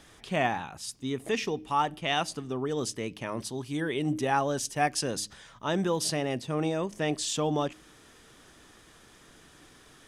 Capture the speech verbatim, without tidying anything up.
Cast, the official podcast of the Real Estate Council here in Dallas, Texas. I'm Bill San Antonio. Thanks so much.